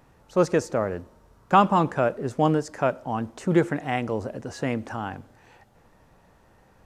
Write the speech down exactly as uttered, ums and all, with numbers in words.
So let's get started. Compound cut is one that's cut on two different angles at the same time.